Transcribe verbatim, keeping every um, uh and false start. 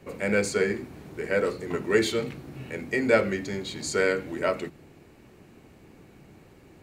N S A, the head of immigration, and in that meeting she said we have to